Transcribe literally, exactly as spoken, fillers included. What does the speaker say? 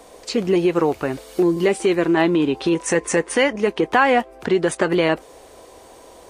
Ч для Европы, У для Северной Америки и Ц Ц Ц для Китая, предоставляя